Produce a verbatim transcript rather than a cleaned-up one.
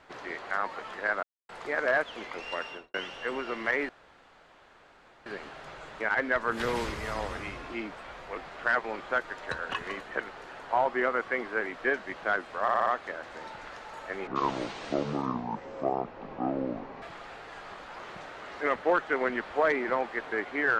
she accomplished. You had to, you had to ask him some questions, and it was amazing. Yeah, I never knew, you know, he, he was traveling secretary. He did all the other things that he did besides broadcasting. And he handled so many responsibilities. And unfortunately, when you play, you don't get to hear